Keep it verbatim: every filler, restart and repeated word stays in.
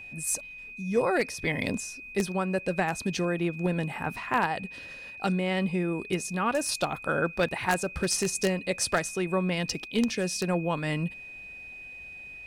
Your experience is one that the vast majority of women have had. A man who is not a stalker, but has a persistent, expressly romantic interest in a woman.